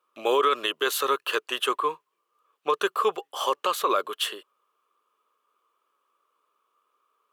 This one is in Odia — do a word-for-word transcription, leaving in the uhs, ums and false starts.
ମୋର ନିବେଶର କ୍ଷତି ଯୋଗୁଁ ମୋତେ ଖୁବ୍ ହତାଶ ଲାଗୁଛି।